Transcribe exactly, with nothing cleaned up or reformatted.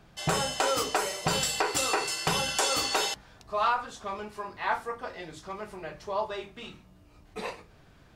Clav is coming from Africa and it's coming from that twelve eight beat.